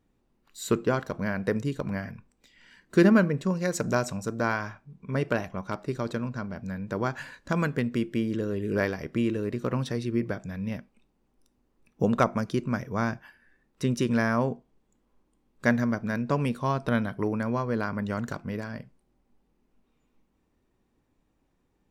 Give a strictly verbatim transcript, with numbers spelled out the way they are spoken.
สุดยอดกับงานเต็มที่กับงานคือถ้ามันเป็นช่วงแค่สัปดาห์สองสัปดาห์ไม่แปลกหรอกครับที่เขาจะต้องทำแบบนั้นแต่ว่าถ้ามันเป็นปีๆเลยหรือหลายๆปีเลยที่เขาต้องใช้ชีวิตแบบนั้นเนี่ยผมกลับมาคิดใหม่ว่าจริงๆแล้วการทำแบบนั้นต้องมีข้อตระหนักรู้นะว่าเวลามันย้อนกลับไม่ได้